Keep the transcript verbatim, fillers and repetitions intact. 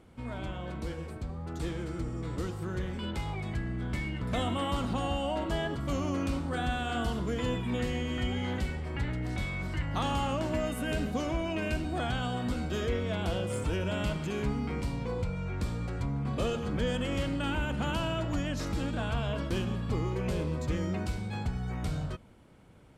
Round with two or three. Come on home and fool around with me. I wasn't fooling around the day I said I do, but many a night I wish that I'd been fooling too.